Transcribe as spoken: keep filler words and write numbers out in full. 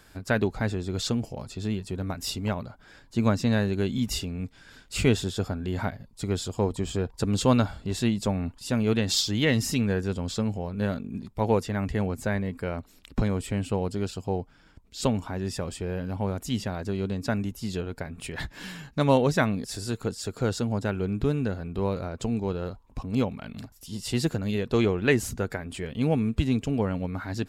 再度开始这个生活，其实也觉得蛮奇妙的。尽管现在这个疫情确实是很厉害，这个时候就是怎么说呢，也是一种像有点实验性的这种生活。那样包括前两天我在那个朋友圈说我这个时候送孩子小学，然后要记下来，就有点战地记者的感觉。那么我想此时此刻生活在伦敦的很多呃中国的朋友们，其实可能也都有类似的感觉，因为我们毕竟中国人，我们还是